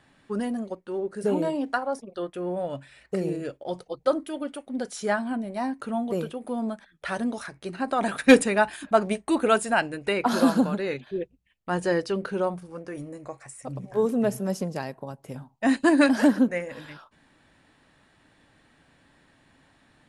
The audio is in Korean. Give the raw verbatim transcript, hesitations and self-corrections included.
보내는 것도 그 네. 성향에 따라서도 좀 네. 그 어 어떤 쪽을 쪼끔 더 지향하느냐 그런 것도 네. 쪼금은 다른 것 같긴 하더라고요. 제가 막 믿고 그러지는 않는데 그런 거를 그 맞아요. 좀 그런 부분도 있는 것 어 같습니다. 무슨 네. 말씀하시는지 알 것 같아요. 네 네.